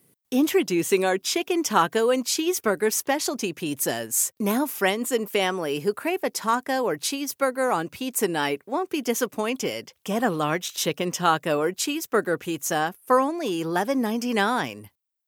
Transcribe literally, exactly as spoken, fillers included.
Introducing our chicken taco and cheeseburger specialty pizzas. Now friends and family who crave a taco or cheeseburger on pizza night won't be disappointed. Get a large chicken taco or cheeseburger pizza for only eleven ninety-nine.